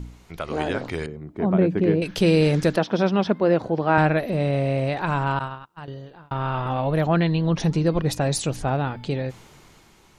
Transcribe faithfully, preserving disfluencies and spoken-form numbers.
Claro. Que, que, Hombre, que, que... que entre otras cosas no se puede juzgar eh, a, a, a Obregón en ningún sentido porque está destrozada. Quiero